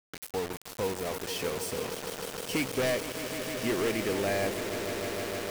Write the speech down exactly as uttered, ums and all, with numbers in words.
before we close out the show. So kick back, get ready to laugh,